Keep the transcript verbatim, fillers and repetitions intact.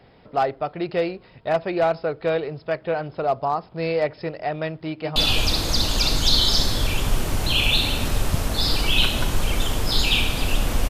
Supply पकड़ी गई। FIR circle inspector Ansar Abbas ने एक्सिन एमएनटी के हम